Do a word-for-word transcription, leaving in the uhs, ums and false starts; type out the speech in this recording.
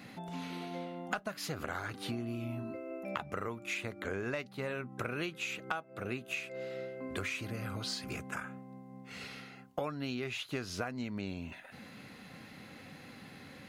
A tak se vrátili a brouček letěl pryč a pryč do širého světa. On ještě za nimi.